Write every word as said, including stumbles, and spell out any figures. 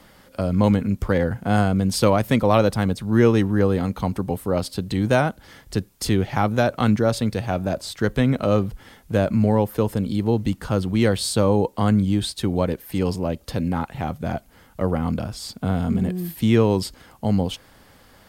a moment in prayer. Um, and so I think a lot of the time it's really, really uncomfortable for us to do that, to to have that undressing, to have that stripping of that moral filth and evil, because we are so unused to what it feels like to not have that around us. Um, mm. And it feels almost